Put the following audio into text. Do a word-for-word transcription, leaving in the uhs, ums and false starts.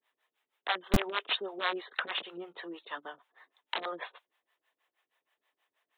As they watch the waves crashing into each other, Alice